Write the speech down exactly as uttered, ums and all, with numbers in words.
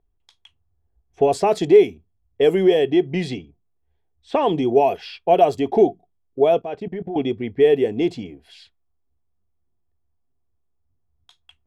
For Saturday, everywhere dey busy. Some dey wash, others dey cook, while party people dey prepare their natives.